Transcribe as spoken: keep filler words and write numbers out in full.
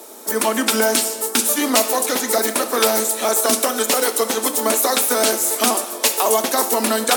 The money bless. See my pocket, you got the preference. I start on the start, contribute to my success. Huh. I walk out from Nigeria